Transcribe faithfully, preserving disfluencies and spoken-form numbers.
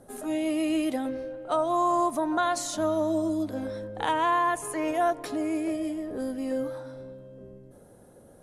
Freedom over my shoulder, I see a clear view.